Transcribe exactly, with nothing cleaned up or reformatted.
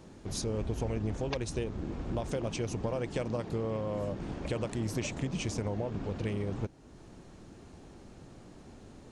Toți oamenii din fotbal este la fel aceeași supărare, chiar dacă, chiar dacă există și critici, este normal după trei